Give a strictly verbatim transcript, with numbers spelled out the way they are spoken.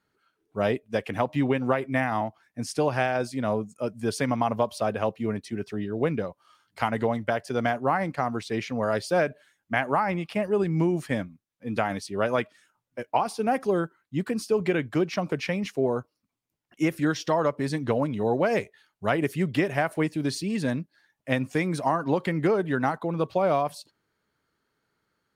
right? That can help you win right now and still has, you know, uh, the same amount of upside to help you in a two to three year window. Kind of going back to the Matt Ryan conversation where I said, Matt Ryan, you can't really move him in Dynasty, right? Like Austin Eckler, you can still get a good chunk of change for if your startup isn't going your way, right? If you get halfway through the season and things aren't looking good, you're not going to the playoffs,